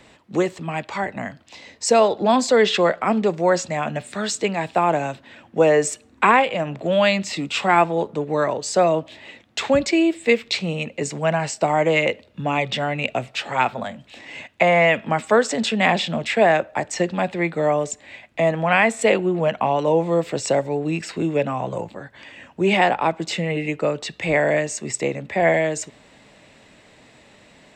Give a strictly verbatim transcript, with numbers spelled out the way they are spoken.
with my partner. So long story short, I'm divorced now. And the first thing I thought of was I am going to travel the world. So twenty fifteen is when I started my journey of traveling. And my first international trip, I took my three girls. And when I say we went all over for several weeks, we went all over. We had an opportunity to go to Paris. We stayed in Paris.